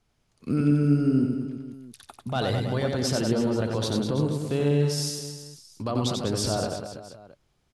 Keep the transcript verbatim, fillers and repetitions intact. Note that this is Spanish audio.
Mm, vale, voy a pensar yo en otra cosa entonces. Vamos a pensar.